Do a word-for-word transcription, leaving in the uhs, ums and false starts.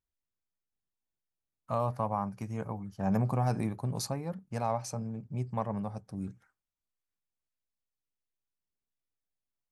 اه طبعا كتير قوي، يعني ممكن واحد يكون قصير يلعب احسن من مية مرة من واحد طويل.